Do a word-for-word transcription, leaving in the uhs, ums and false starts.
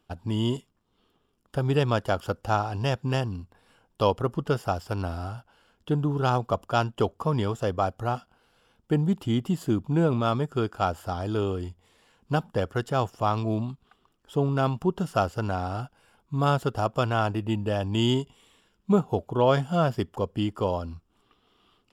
อันนี้ถ้าไม่ได้มาจากศรัทธาอันแนบแน่นต่อพระพุทธศาสนาจนดูราวกับการจกข้าวเหนียวใส่บาตรพระเป็นวิถีที่สืบเนื่องมาไม่เคยขาดสายเลยนับแต่พระเจ้าฟางงุ้มทรงนำพุทธศาสนามาสถาปนาในดินแดนนี้เมื่อหกร้อยห้าสิบกว่าปีก่อน